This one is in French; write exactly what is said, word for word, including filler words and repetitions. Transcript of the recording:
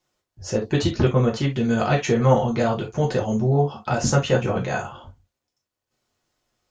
Cette petite locomotive demeure actuellement en gare de Pont-et-Rembourg à Saint-Pierre-du-Regard.